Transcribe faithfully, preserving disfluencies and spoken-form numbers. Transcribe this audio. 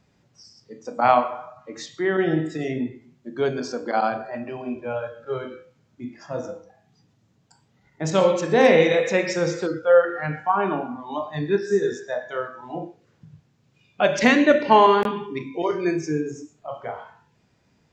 It's, it's about experiencing the goodness of God and doing good because of that. And so today, that takes us to the third and final rule, and this is that third rule. Attend upon the ordinances of God.